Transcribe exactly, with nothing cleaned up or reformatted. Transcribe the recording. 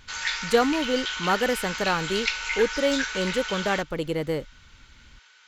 ஜம்முவில் மகர சங்கராந்தி, உத்ரெய்ன் என்று கொண்டாடப்படுகிறது.